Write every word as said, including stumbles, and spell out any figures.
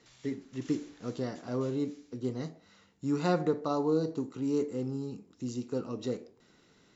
re~ repeat okay I will read again eh you have the power to create any physical object